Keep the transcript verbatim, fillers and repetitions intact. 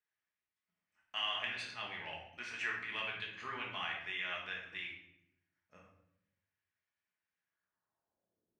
Uh, and this is how we roll. This is your beloved Drew and Mike, the, uh, the, the